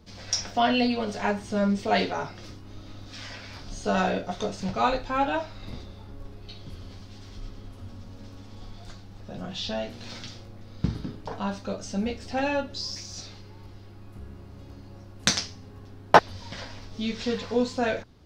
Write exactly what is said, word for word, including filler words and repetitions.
Finally, you want to add some flavour. So I've got some garlic powder. Give it a nice shake. I've got some mixed herbs. You could also